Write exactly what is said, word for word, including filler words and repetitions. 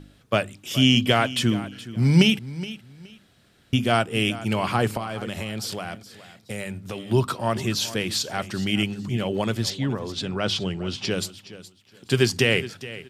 but he got to meet. He got a you know a high five and a hand slap. And the look on his face after meeting, you know, one of his heroes in wrestling was just, to this day,